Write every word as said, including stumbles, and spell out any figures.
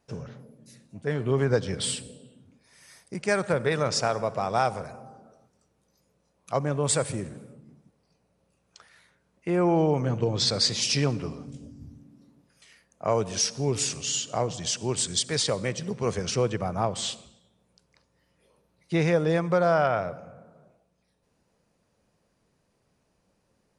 Não tenho dúvida disso. E quero também lançar uma palavra ao Mendonça Filho. Eu, Mendonça, assistindo aos discursos, aos discursos, especialmente do professor de Manaus, que relembra